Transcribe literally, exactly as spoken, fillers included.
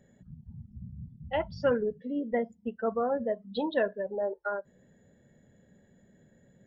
Absolutely despicable, that gingerbread man asked.